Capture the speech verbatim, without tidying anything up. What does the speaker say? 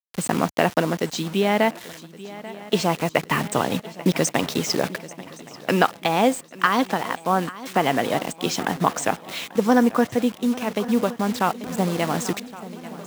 teszem a telefonomat a gé dé er-re, és elkezdek táncolni, miközben készülök. Na ez általában felemeli a rezgésemet maxra. De valamikor pedig inkább egy nyugodt mantra zenére van szükség.